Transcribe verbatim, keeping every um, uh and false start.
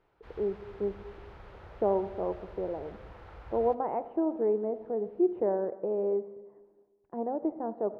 is just so, so fulfilling. But what my actual dream is for the future is, I know this sounds so